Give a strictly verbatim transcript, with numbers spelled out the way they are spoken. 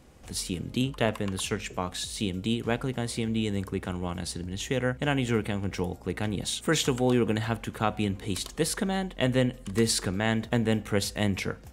the C M D, type in the search box C M D, right click on C M D and then click on Run as Administrator, and on User Account Control, click on Yes. First of all, you're going to have to copy and paste this command and then this command and then press Enter.